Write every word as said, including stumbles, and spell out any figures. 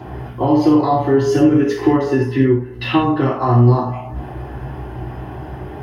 also offers some of its courses through Tanka Online.